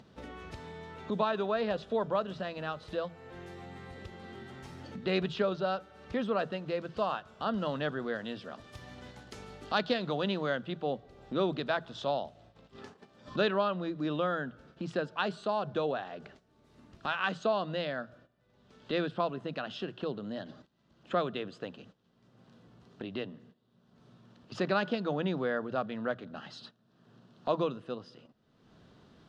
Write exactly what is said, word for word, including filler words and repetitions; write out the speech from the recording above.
who, by the way, has four brothers hanging out still. David shows up. Here's what I think David thought. I'm known everywhere in Israel. I can't go anywhere and people, oh, get back to Saul. Later on, we, we learned, he says, I saw Doeg. I, I saw him there. David's probably thinking, I should have killed him then. That's probably what David's thinking. But he didn't. He said, I can't go anywhere without being recognized. I'll go to the Philistine.